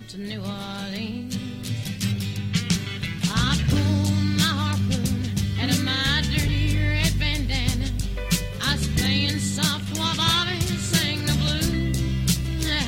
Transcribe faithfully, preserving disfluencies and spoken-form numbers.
To New Orleans, I pulled my harpoon out of my dirty red bandana. I was playing soft while Bobby sang the blues.